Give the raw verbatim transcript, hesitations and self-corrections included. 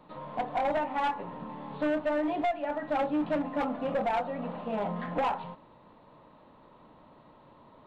That's all that happens. So if anybody ever tells you you can become Giga Bowser, you can't. Watch.